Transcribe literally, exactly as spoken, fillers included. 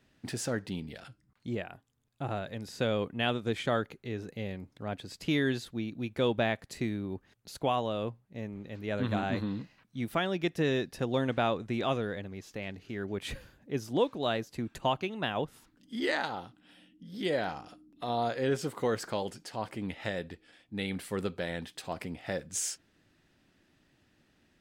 to Sardinia. Yeah. Uh, and so now that the shark is in Narancia's tears, we, we go back to Squalo and, and the other mm-hmm, guy. Mm-hmm. You finally get to, to learn about the other enemy stand here, which is localized to Talking Mouth. Yeah. Yeah. Uh, it is, of course, called Talking Head, named for the band Talking Heads.